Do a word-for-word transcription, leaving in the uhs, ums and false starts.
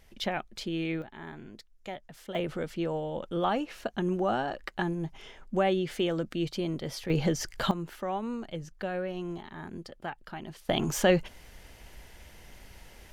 reach out to you and get a flavour of your life and work and where you feel the beauty industry has come from, is going, and that kind of thing. So